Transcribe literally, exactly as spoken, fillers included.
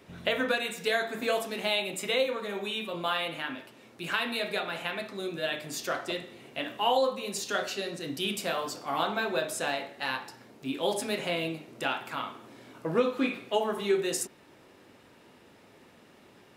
Hey everybody, it's Derek with The Ultimate Hang, and today we're going to weave a Mayan hammock. Behind me I've got my hammock loom that I constructed, and all of the instructions and details are on my website at the ultimate hang dot com. A real quick overview of this.